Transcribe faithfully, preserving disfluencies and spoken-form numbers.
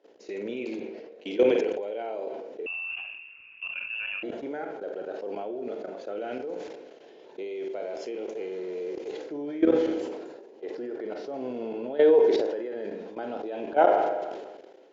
quince mil kilómetros cuadrados de marítima, la plataforma uno estamos hablando, eh, para hacer eh, estudios, estudios que no son nuevos, que ya estarían en manos de ANCAP,